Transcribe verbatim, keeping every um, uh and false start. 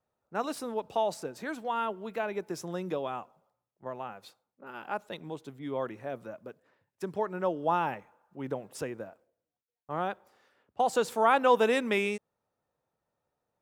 Now listen to what Paul says. Here's why we got to get this lingo out of our lives. I think most of you already have that, but it's important to know why we don't say that. All right? Paul says, "For I know that in me,